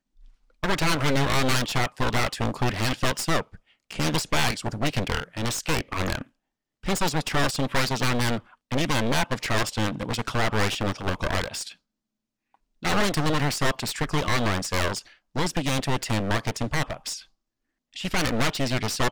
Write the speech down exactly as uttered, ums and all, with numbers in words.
Over time, her new online shop filled out to include hand-felt soap, canvas bags with Weekender and Escape on them, pencils with Charleston phrases on them, and even a map of Charleston that was a collaboration with a local artist. Not wanting to limit herself to strictly online sales, Liz began to attend markets and pop-ups. She found it much easier to sell